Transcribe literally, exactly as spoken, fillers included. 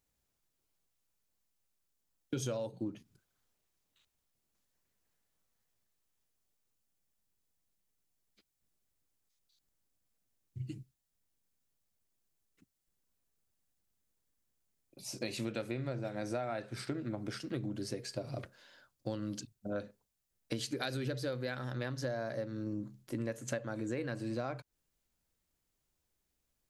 Ist ja auch gut. Ich würde auf jeden Fall sagen, also Sarah hat bestimmt, macht bestimmt eine gute Sechs da ab. Und äh, ich, also ich habe es ja, wir, wir haben es ja ähm, in letzter Zeit mal gesehen. Also sie sagt,